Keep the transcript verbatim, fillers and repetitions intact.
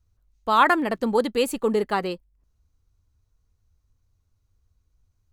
பாடம் நடத்தும்போது பேசிக் கொண்டிருக்காதே.